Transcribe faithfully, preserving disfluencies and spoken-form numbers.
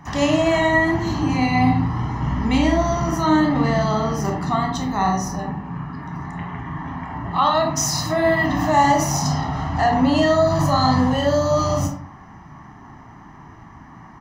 Again here, Meals on Wheels of Contra Costa. Oxford Fest, a Meals on Wheels